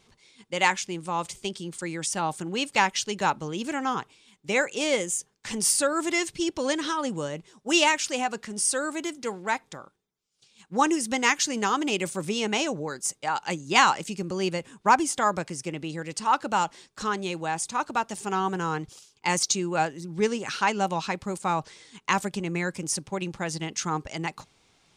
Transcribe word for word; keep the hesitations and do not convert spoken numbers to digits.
that actually involved thinking for yourself. And we've actually got, believe it or not, there is conservative people in Hollywood. We actually have a conservative director, one who's been actually nominated for V M A Awards. Uh, uh, yeah, if you can believe it. Robbie Starbuck is going to be here to talk about Kanye West, talk about the phenomenon as to uh, really high-level, high-profile African-Americans supporting President Trump and that